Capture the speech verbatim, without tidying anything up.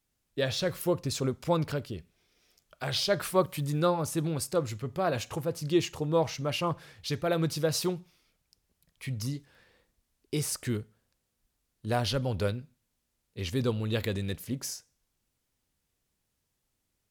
Et à chaque fois que tu es sur le point de craquer, à chaque fois que tu dis non, c'est bon, stop, je peux pas, là, je suis trop fatigué, je suis trop mort, je suis machin, j'ai pas la motivation, tu te dis, est-ce que là, j'abandonne et je vais dans mon lit regarder Netflix